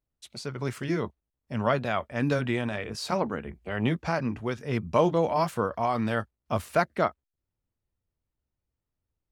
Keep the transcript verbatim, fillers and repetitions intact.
specifically for you. And right now, EndoDNA is celebrating their new patent with a BOGO offer on their Effecta